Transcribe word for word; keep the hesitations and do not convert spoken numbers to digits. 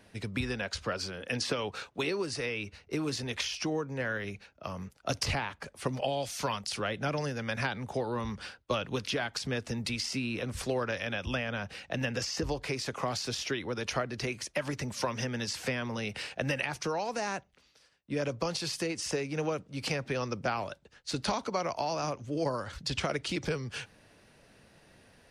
He could be the next president. And so it was a it was an extraordinary um, attack from all fronts, right? Not only the Manhattan courtroom, but with Jack Smith in D C and Florida and Atlanta, and then the civil case across the street where they tried to take everything from him and his family. And then after all that, you had a bunch of states say, you know what, you can't be on the ballot. So talk about an all-out war to try to keep him